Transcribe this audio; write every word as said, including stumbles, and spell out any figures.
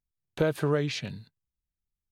perforation,